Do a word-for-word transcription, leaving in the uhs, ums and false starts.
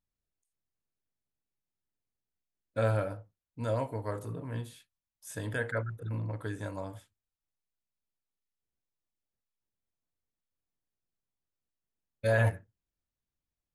Aham. Não, concordo totalmente. Sempre acaba tendo uma coisinha nova. É,